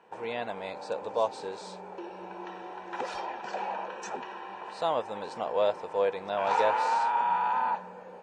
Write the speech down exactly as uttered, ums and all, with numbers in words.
Every enemy except the bosses. Some of them it's not worth avoiding though, I guess.